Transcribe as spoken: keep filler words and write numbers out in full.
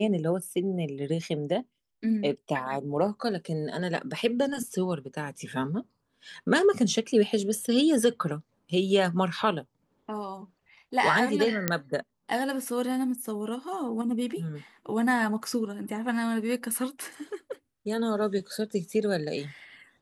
اللي هو السن الرخم ده امم بتاع المراهقة. لكن أنا لأ، بحب أنا الصور بتاعتي، فاهمة؟ مهما كان شكلي وحش، بس هي ذكرى، هي مرحلة. اه، لا، وعندي اغلب دايما مبدأ. اغلب الصور اللي انا متصوراها وانا بيبي، مم. وانا مكسوره. انت عارفه ان انا وانا بيبي كسرت. يا نهار أبيض، كسرت كتير ولا إيه؟